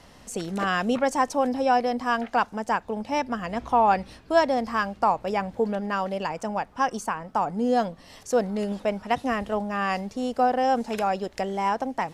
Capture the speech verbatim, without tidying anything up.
สีมามีประชาชนทยอยเดินทางกลับมาจากกรุงเทพมหานครเพื่อเดินทางต่อไปยังภูมิลำเนาในหลายจังหวัดภาคอีสานต่อเนื่องส่วนหนึ่งเป็นพนักงานโรงงานที่ก็เริ่มทยอยหยุดกันแล้วตั้งแต่